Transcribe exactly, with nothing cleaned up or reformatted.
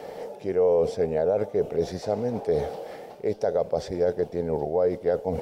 Quiero señalar que precisamente esta capacidad que tiene Uruguay, que ha construido